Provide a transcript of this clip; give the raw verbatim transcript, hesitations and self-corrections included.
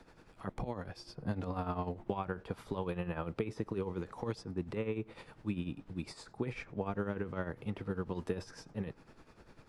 are porous and allow water to flow in and out. Basically, over the course of the day, we we squish water out of our intervertebral discs, and it